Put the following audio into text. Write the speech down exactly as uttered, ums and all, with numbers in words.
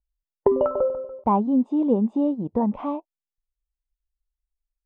打印机连接已断开。